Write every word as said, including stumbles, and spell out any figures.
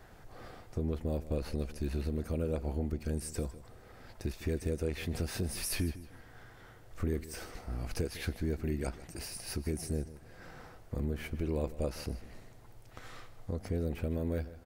Da muss man aufpassen auf das. Also man kann nicht einfach unbegrenzt so das Pferd herdreschen, dass es ins Ziel fliegt. Auf Deutsch gesagt wie ein Flieger. Das, so geht es nicht. Man muss schon ein bisschen aufpassen. Okay, dann schauen wir mal.